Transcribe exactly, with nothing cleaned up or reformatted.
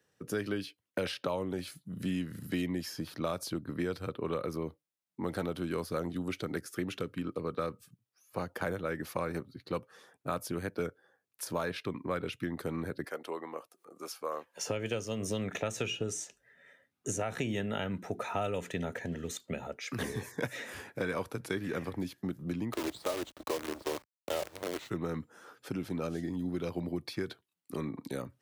Tatsächlich erstaunlich, wie wenig sich Lazio gewehrt hat. Oder also man kann natürlich auch sagen, Juve stand extrem stabil, aber da war keinerlei Gefahr. Ich, ich glaube, Lazio hätte zwei Stunden weiterspielen können, hätte kein Tor gemacht. Das war Es war wieder so ein, so ein klassisches Sarri in einem Pokal, auf den er keine Lust mehr hat, Spiel. Er hat ja auch tatsächlich einfach nicht mit Milinkovic-Savic begonnen und so. Ja, schön beim Viertelfinale gegen Juve da rumrotiert. Und ja,